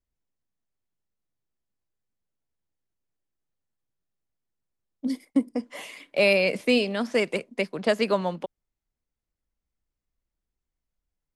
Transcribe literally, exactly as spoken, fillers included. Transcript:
Eh, sí, no sé, te, te escuché así como un